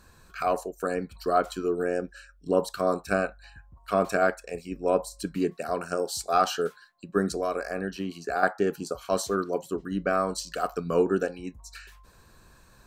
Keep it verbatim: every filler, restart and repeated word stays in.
Powerful frame, can drive to the rim, loves content, contact, and he loves to be a downhill slasher. He brings a lot of energy. He's active. He's a hustler, loves the rebounds. He's got the motor that needs